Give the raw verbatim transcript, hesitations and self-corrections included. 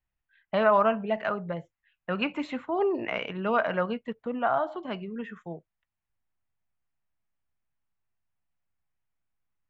هيبقى وراه البلاك اوت بس. لو جبت الشيفون اللي هو لو جبت التل اقصد هجيب له شيفون.